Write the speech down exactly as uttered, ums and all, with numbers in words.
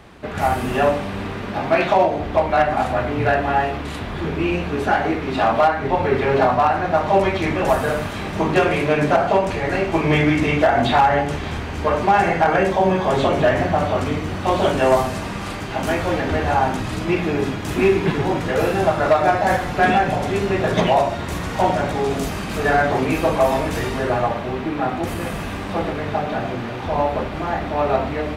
ทางเดียวทำให้เขาต้องได้มากกว่านี้ได้ไหมคือนี่คือสาเหตุที่ชาวบ้านที่พวกไปเจอชาวบ้านนะครับเขาไม่คิดไม่ว่าจะคุณจะมีเงินสะสมแค่ไหนคุณมีวิธีการใช้กฎหมายอะไรเขาไม่ค่อยสนใจนะครับตอนนี้เขาสนใจว่าทำให้เขายังไม่ได้นี่คือนี่คือพวกเจอนะครับแต่ว่าการได้ได้ได้ของที่ไม่แต่เฉพาะห้องแต่ครูเพราะฉะนั้นตรงนี้ต้องเราไม่ถึงเวลาเราพูดขึ้นมาปุ๊บเนี่ยเขาจะไม่เข้าใจข้อกฎหมายข้อระเบียบ